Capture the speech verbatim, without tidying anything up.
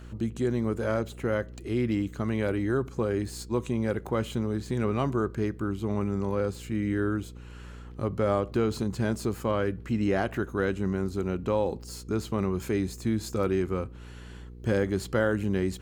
beginning with abstract eighty, coming out of your place, looking at a question we've seen a number of papers on in the last few years about dose-intensified pediatric regimens in adults. This one of a phase two study of a PEG asparaginase